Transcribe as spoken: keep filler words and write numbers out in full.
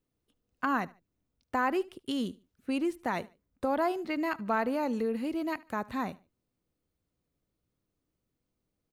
ᱟᱨ ᱛᱟᱨᱤᱠᱷᱼᱤᱼᱯᱷᱤᱨᱤᱥᱛᱟᱭ ᱛᱚᱨᱟᱭᱤᱱ ᱨᱮᱱᱟᱜ ᱵᱟᱨᱭᱟ ᱞᱟᱹᱲᱦᱟᱹᱭ ᱨᱮᱱᱟᱜ ᱠᱟᱛᱷᱟᱭ